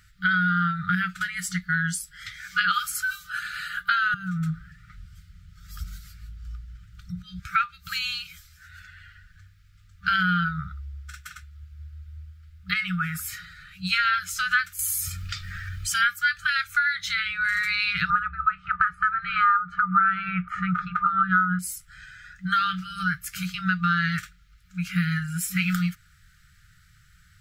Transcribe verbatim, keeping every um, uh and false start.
Um, I have plenty of stickers. I also um, will probably, um, anyways, yeah, so that's, so that's my plan for January. I'm going to be waking up at seven A M to write and keep going on this novel that's kicking my butt because it's taking me